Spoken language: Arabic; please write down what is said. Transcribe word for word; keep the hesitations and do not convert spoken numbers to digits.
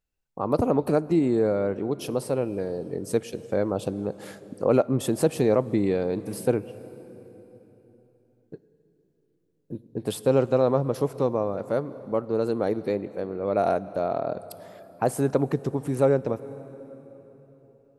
عامة انا ممكن ادي ريوتش مثلا لانسبشن، فاهم؟ عشان ولا مش انسبشن، يا ربي، انترستيلر. انترستيلر ده انا مهما شفته ما فاهم، برضه لازم اعيده تاني، فاهم؟ اللي هو لا انت حاسس ان انت ممكن تكون في زاويه انت ما